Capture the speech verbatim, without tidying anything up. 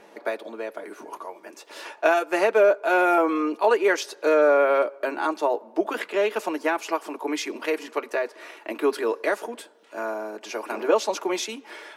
bij het onderwerp waar u voor gekomen bent. Uh, we hebben um, allereerst uh, een aantal boeken gekregen van het jaarverslag van de Commissie Omgevingskwaliteit en Cultureel Erfgoed, uh, de zogenaamde Welstandscommissie.